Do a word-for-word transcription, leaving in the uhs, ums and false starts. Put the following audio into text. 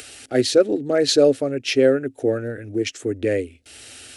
I settled myself on a chair in a corner and wished for day.